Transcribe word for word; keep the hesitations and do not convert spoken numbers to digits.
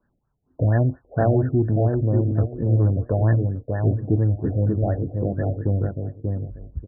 Dan's casual treatment of England is given to him by his older brother James.